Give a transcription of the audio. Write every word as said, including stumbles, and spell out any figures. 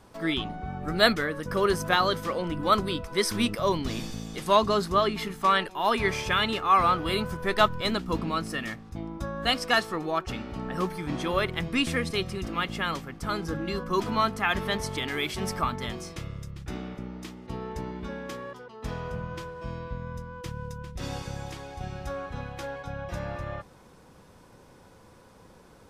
Green. Remember, the code is valid for only one week, this week only. If all goes well, you should find all your shiny Aron waiting for pickup in the Pokemon Center. Thanks guys for watching. I hope you've enjoyed, and be sure to stay tuned to my channel for tons of new Pokemon Tower Defense Generations content.